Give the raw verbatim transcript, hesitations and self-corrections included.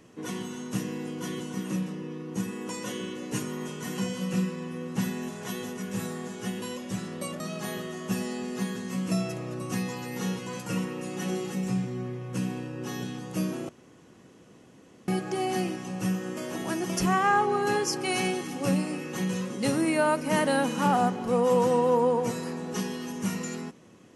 Gave way, New York had a heart broke.